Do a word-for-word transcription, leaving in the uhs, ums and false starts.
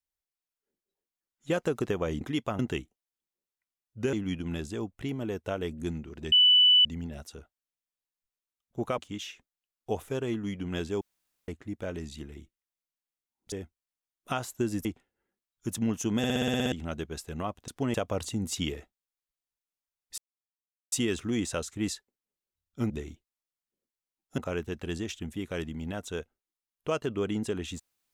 Iată câteva în clipa întâi. Dă-i lui Dumnezeu primele tale gânduri de dimineață. Cu cap închiși, oferă-i lui Dumnezeu clipe ale zilei. Astăzi îți mulțumesc de peste noapte, spune-ți aparțin ție. Ție-ți lui s-a scris în dei, în care te trezești în fiecare dimineață, toate dorințele și